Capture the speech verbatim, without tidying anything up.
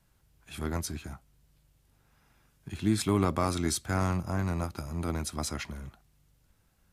Ich war ganz sicher. Ich ließ Lola Baselis Perlen eine nach der anderen ins Wasser schnellen.